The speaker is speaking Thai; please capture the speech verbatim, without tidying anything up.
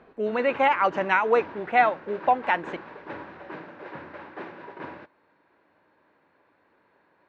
กูไม่ได้แค่เอาชนะเว้ยกูแค่กูป้องกันสิ